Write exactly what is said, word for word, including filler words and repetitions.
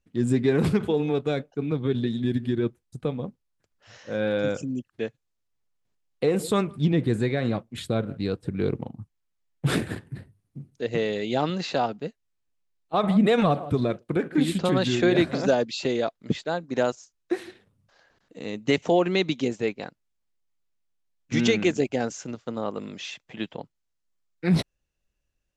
Gezegen olup olmadığı hakkında böyle ileri geri atıp tutamam. Ee, Kesinlikle. En son yine gezegen yapmışlardı diye hatırlıyorum ama. Ee, yanlış abi. Abi yine mi attılar? Bırakın şu Plüton'a çocuğu şöyle ya. güzel bir şey yapmışlar. Biraz e, deforme bir gezegen. Cüce Hmm. gezegen sınıfına alınmış Plüton.